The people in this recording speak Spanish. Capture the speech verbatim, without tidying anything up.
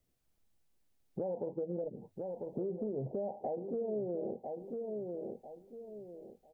Claro, porque mira, claro, porque sí, o sea, hay que, hay que, hay que,